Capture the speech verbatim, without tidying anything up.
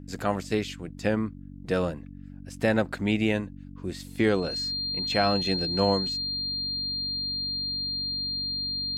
is a conversation with Tim Dillon, a stand-up comedian who is fearless in challenging the norms